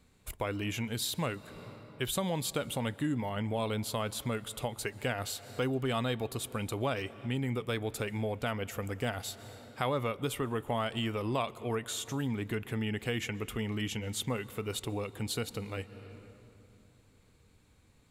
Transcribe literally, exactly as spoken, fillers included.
by lesion is smoke. If someone steps on a goo mine while inside smoke's toxic gas, they will be unable to sprint away, meaning that they will take more damage from the gas. However, this would require either luck or extremely good communication between lesion and smoke for this to work consistently.